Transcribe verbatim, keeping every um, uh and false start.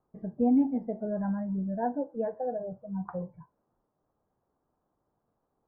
que sostiene es de color amarillo dorado y alta graduación alcohólica.